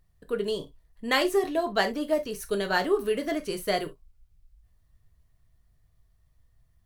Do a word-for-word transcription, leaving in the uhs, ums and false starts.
కుడిని నైజర్లో బందీగా తీసుకున్నవారు విడుదల చేశారు.